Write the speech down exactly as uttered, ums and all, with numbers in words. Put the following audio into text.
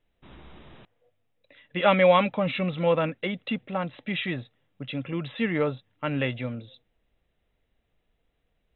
The armyworm consumes more than eighty plant species, which include cereals and legumes.